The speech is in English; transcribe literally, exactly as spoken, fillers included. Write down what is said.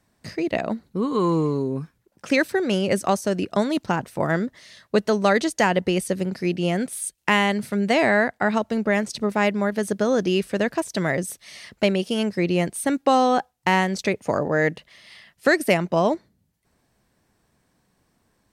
Credo. Ooh. Clear for Me is also the only platform with the largest database of ingredients, and from there are helping brands to provide more visibility for their customers by making ingredients simple and straightforward. For example,